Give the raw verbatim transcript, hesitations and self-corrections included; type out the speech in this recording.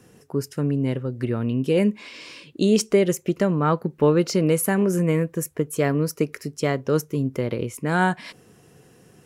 изкуства Минерва Грьонинген и ще разпитам малко повече не само за нейната специалност, тъй като тя е доста интересна,